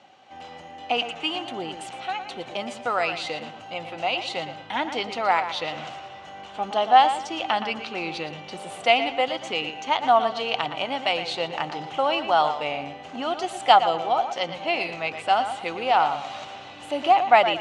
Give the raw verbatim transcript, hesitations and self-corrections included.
Eight themed weeks packed with inspiration, information, and interaction. From diversity and inclusion to sustainability, technology and innovation and employee well-being, you'll discover what and who makes us who we are. So get ready